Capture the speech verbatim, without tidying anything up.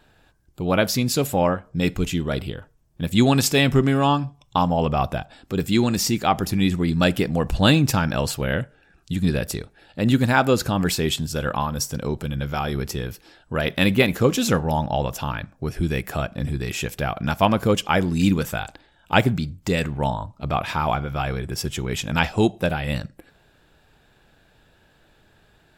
But what I've seen so far may put you right here. And if you want to stay and prove me wrong, I'm all about that. But if you want to seek opportunities where you might get more playing time elsewhere, you can do that too. And you can have those conversations that are honest and open and evaluative, right? And again, coaches are wrong all the time with who they cut and who they shift out. And if I'm a coach, I lead with that. I could be dead wrong about how I've evaluated the situation, and I hope that I am.